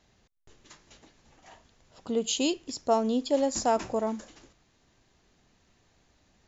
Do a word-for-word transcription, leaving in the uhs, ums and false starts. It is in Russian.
включи исполнителя сакура